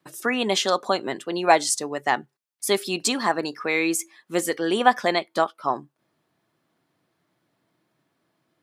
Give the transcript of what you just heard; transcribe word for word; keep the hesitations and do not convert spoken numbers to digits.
a free initial appointment when you register with them. So if you do have any queries, visit leva clinic dot com.